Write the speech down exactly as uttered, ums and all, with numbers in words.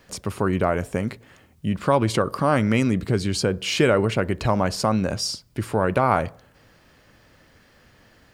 before you died, I think, you'd probably start crying mainly because you said, shit, I wish I could tell my son this before I die.